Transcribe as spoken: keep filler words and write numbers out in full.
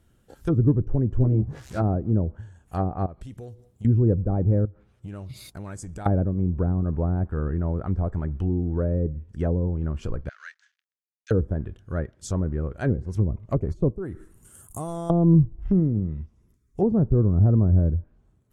If it was a group of twenty, twenty, uh, you know, uh, uh, people usually have dyed hair, you know, and when I say dyed, I don't mean brown or black or, you know, I'm talking like blue, red, yellow, you know, shit like that, right? They're offended, right? So I'm going to be a little, anyways, let's move on. Okay, so three. Um, hmm. What was my third one I had in my head?